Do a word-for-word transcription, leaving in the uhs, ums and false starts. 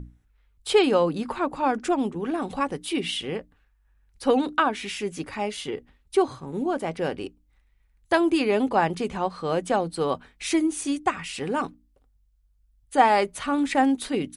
却有一块块状如浪花的巨石，从二十世纪开始就横卧在这里。当地人管这条河叫做深溪大石浪。在苍山翠